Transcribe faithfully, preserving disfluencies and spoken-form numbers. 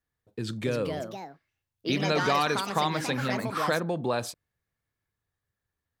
is go. Is go. Even, Even though God, God is promising him incredible, incredible blessings.